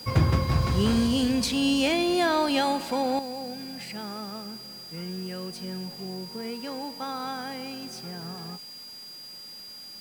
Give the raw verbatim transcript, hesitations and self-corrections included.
莺莺起燕，遥遥风沙。人有千户，归有百家。